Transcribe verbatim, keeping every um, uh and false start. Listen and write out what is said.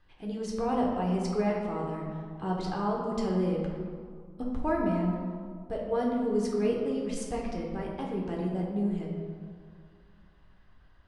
and he was brought up by his grandfather, Abd al-Muttalib, a poor man, but one who was greatly respected by everybody that knew him.